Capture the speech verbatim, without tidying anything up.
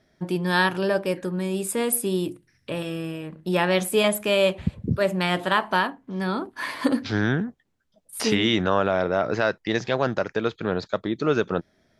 continuar lo que tú me dices y, eh, y a ver si es que pues me atrapa, ¿no? Ujú. Sí, Sí, no, la verdad, o sea, tienes que aguantarte los primeros capítulos de pronto.